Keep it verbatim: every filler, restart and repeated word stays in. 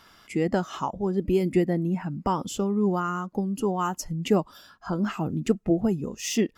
觉得好，或者是别人觉得你很棒，收入啊工作啊成就很好，你就不会有事。